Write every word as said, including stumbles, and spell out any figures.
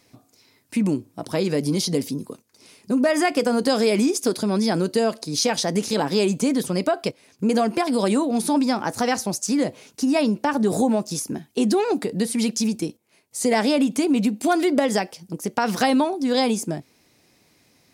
Puis bon, après, il va dîner chez Delphine, quoi. Donc Balzac est un auteur réaliste, autrement dit un auteur qui cherche à décrire la réalité de son époque, mais dans le Père Goriot, on sent bien, à travers son style, qu'il y a une part de romantisme, et donc de subjectivité. C'est la réalité, mais du point de vue de Balzac, donc c'est pas vraiment du réalisme.